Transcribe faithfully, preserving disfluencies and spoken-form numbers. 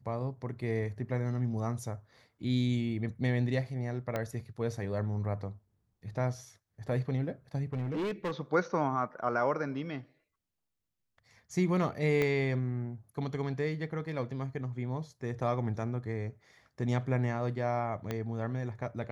ocupado porque estoy planeando mi mudanza y me, me vendría genial para ver si es que puedes ayudarme un rato. ¿Estás, ¿estás disponible? ¿Estás disponible? Sí, por supuesto, a, a la orden, dime. Sí, bueno, em, como te comenté, ya creo que la última vez que nos vimos te estaba comentando que tenía planeado ya eh, mudarme de la, ca- la